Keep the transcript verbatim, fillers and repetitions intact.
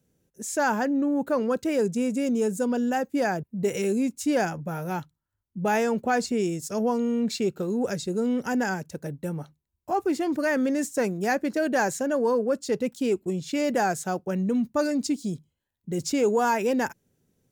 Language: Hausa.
sa hannu kan wata yarjejeniyar zaman lafiya da Eritrea bara, bayan kwashe tsawon shekaru ashirin ana takaddama. Ofishin Firayim Ministan ya fitar da sanarwar wacce take ƙunshe da saƙonnin farin ciki da cewa yana